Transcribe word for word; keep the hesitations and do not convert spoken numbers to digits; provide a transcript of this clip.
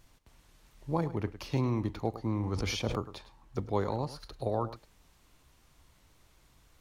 "Why would a king be talking with a shepherd?" the boy asked, awed.